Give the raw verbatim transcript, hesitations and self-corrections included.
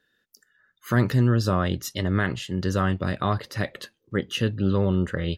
Franklin resides in a mansion designed by architect Richard Laundrie.